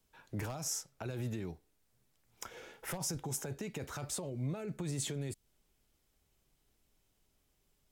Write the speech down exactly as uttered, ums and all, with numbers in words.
grâce à la vidéo. Force est de constater qu'être absent ou mal positionné